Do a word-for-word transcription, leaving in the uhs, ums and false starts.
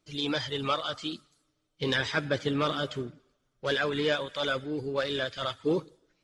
لمهر المرأة إن أحبت المرأة والأولياء طلبوه وإلا تركوه،